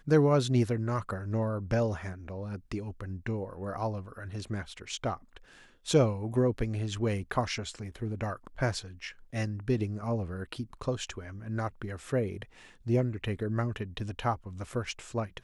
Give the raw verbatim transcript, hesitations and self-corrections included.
There was neither knocker nor bell-handle at the open door where Oliver and his master stopped, so, groping his way cautiously through the dark passage, and bidding Oliver keep close to him and not be afraid, the undertaker mounted to the top of the first flight